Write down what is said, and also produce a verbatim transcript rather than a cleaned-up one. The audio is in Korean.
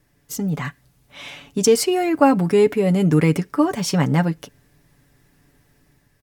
습니다. 이제 수요일과 목요일 표현은 노래 듣고 다시 만나볼게요.